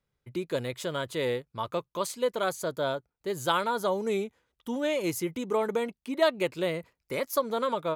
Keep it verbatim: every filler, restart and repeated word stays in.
T कनॅक्शनाचे म्हाका कसले त्रास जातात तें जाणा जावनूय तुवें ए सी टी ब्रॉडबँड कित्याक घेतलें तेंच समजना म्हाका.